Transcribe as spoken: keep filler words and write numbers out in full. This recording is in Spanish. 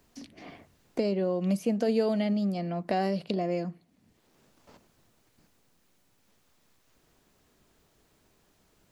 pero me siento yo una niña, ¿no? Cada vez que la veo.